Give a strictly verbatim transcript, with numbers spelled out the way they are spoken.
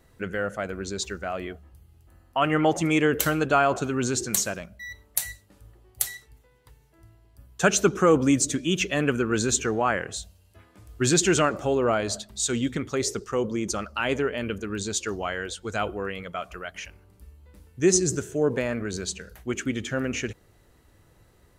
to verify the resistor value. On your multimeter, turn the dial to the resistance setting. Touch the probe leads to each end of the resistor wires. Resistors aren't polarized, so you can place the probe leads on either end of the resistor wires without worrying about direction. This is the four-band resistor, which we determined should